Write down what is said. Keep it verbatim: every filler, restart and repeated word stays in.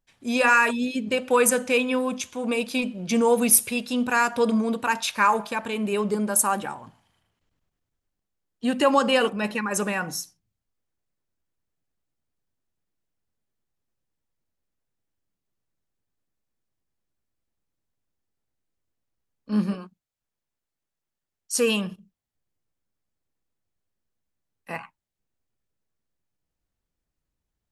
E aí depois eu tenho, tipo, meio que de novo speaking para todo mundo praticar o que aprendeu dentro da sala de aula. E o teu modelo, como é que é mais ou menos? Uhum. Sim, é.